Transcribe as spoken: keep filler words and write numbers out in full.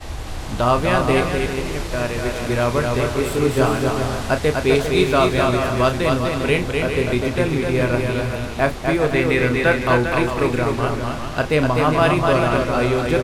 ਦਾਅਵਿਆਂ ਦੇ ਨਿਪਟਾਰੇ ਵਿੱਚ ਗਿਰਾਵਟ ਦੇ ਇਸ ਰੁਝਾਨ ਅਤੇ ਪੇਸ਼ਗੀ ਦਾਅਵਿਆਂ ਵਿੱਚ ਵਾਧੇ ਨੂੰ ਪ੍ਰਿੰਟ ਅਤੇ ਡਿਜੀਟਲ ਮੀਡੀਆ ਰਾਹੀਂ ਐਫ ਪੀ ਓ ਦੇ ਨਿਰੰਤਰ ਆਊਟਰੀਚ ਪ੍ਰੋਗਰਾਮਾਂ ਅਤੇ ਮਹਾਂਮਾਰੀ ਦੌਰਾਨ ਆਯੋਜਿਤ